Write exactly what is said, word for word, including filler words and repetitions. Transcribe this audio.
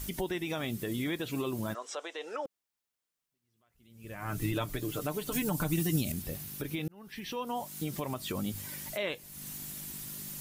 ipoteticamente vivete sulla Luna e non sapete nulla degli sbarchi di migranti, di Lampedusa, da questo film non capirete niente, perché non ci sono informazioni. È